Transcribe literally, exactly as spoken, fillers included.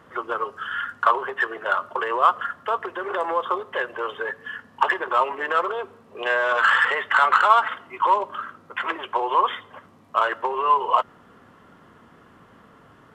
Claro, cago que se vina koleva, tot eta bera moza dute, entonces, aquí te cago un dinarde, estranjas, hijo, feliz bodos, hay bodo